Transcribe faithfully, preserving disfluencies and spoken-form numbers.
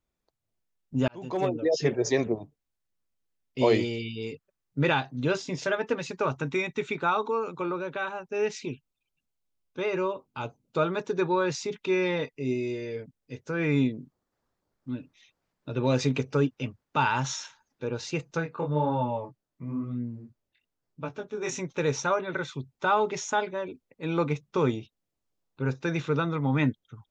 Ya, te ¿Tú cómo entiendo, dirías que sí. te sientes hoy? Eh, Mira, yo sinceramente me siento bastante identificado con, con lo que acabas de decir, pero actualmente te puedo decir que eh, estoy, no te puedo decir que estoy en paz, pero sí estoy como mm, bastante desinteresado en el resultado que salga en, en lo que estoy, pero estoy disfrutando el momento.